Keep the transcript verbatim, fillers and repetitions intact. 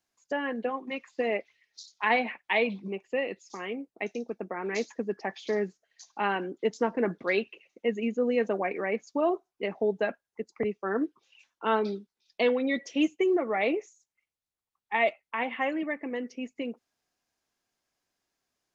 It's done. Don't mix it. I I mix it. It's fine. I think with the brown rice, because the texture is, um, it's not going to break as easily as a white rice will. It holds up. It's pretty firm. Um, and when you're tasting the rice, I I highly recommend tasting